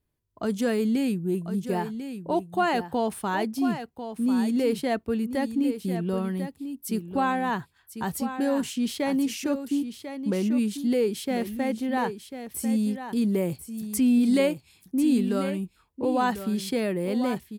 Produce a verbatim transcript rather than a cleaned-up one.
ọjọ́ ilé-ìwé gíga ó kọ́ ẹ̀kọ́ fàájì ní iléeṣẹ́ polytechnic ìlọrin ti kwara àti pé ó ṣiṣẹ́ ní ṣókí pẹ̀lú iléeṣẹ́ federal ti ilé ní ìlọrin ó wáá fi iṣẹ́ rẹ̀ lẹ̀